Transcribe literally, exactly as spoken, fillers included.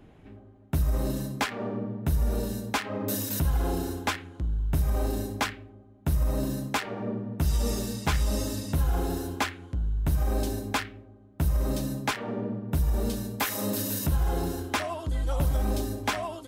Hold